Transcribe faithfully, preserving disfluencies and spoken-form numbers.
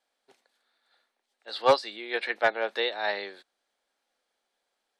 as well as the Yu-Gi-Oh! Trade Binder update. I've